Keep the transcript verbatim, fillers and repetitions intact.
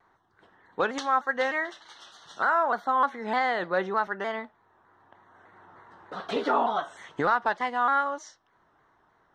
What did you want for dinner? Oh, it's all off your head. What did you want for dinner? Potatoes! You want potatoes?